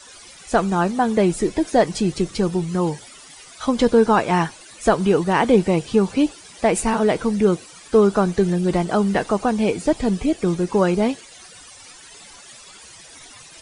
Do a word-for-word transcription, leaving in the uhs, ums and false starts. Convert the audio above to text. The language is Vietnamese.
Giọng nói mang đầy sự tức giận chỉ trực chờ bùng nổ. Không cho tôi gọi à? Giọng điệu gã đầy vẻ khiêu khích. Tại sao lại không được? Tôi còn từng là người đàn ông đã có quan hệ rất thân thiết đối với cô ấy đấy.